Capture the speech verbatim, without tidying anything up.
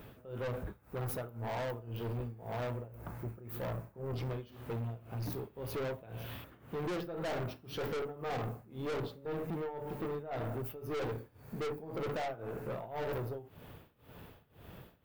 para lançar uma obra, gerir uma obra e por aí fora, com os meios que tenha ao seu alcance. Em vez de andarmos com o chapéu na mão e eles nem tinham a oportunidade de fazer, de contratar obras ou